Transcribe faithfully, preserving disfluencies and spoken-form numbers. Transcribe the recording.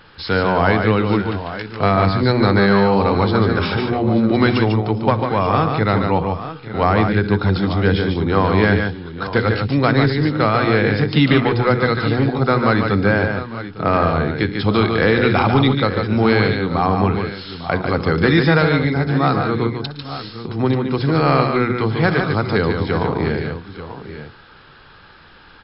있어요. 아이들 얼굴 아, 생각나네요 라고 하셨는데 아이고 몸에 좋은 또 호박과 계란으로 아이들의 또 간식을 준비하시는군요. 예, 그때가 기쁜 거 아니겠습니까? 예, 새끼 입에 뭐 들어갈 때가 가장 행복하다는 말이 있던데 아, 이렇게 저도 애를 낳아보니까 부모의 그 마음을 알 것 같아요. 내리사랑이긴 하지만 그래도 부모님은 또 생각을 또 해야 될 것 같아요. 그죠? 예.